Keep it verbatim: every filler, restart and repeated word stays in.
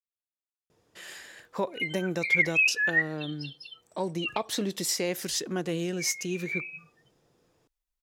Goh, ik denk dat we dat, uh, al die absolute cijfers met een hele stevige